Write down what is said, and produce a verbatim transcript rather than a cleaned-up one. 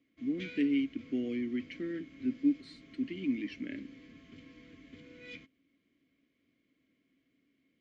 One day the boy returned the books to the Englishman.